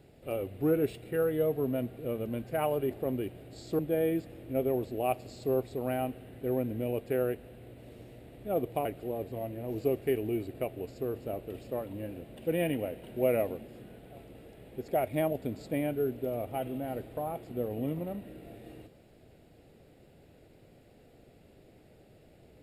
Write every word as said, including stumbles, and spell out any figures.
uh, British carryover men uh, the mentality from the surf days. You know, there was lots of serfs around. They were in the military. You know, the pied gloves on. You know, it was okay to lose a couple of serfs out there starting the engine. But anyway, whatever. It's got Hamilton standard uh, hydromatic props. They're aluminum.